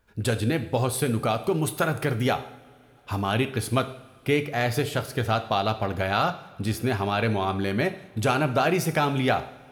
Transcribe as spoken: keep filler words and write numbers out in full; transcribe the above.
جج نے بہت سے نکات کو مسترد کر دیا۔ ہماری قسمت کہ ایک ایسے شخص کے ساتھ پالا پڑ گیا جس نے ہمارے معاملے میں جانبداری سے کام لیا۔